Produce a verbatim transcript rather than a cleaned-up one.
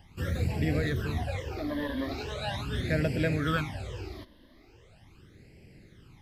DYF എന്ന് പറഞ്ഞ കേരളത്തിലെ മുഴുവൻ